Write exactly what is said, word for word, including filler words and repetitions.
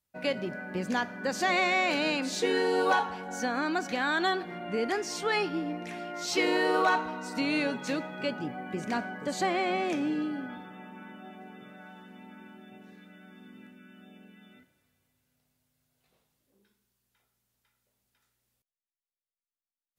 Deep is not the same. Shoe up, summer's gone and didn't swim. Shoe up, still took a dip is not the same.